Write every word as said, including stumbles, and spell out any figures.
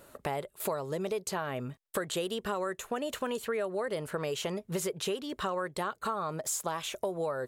bed for a limited time. For J D Power twenty twenty-three award information, visit j d power dot com slash awards.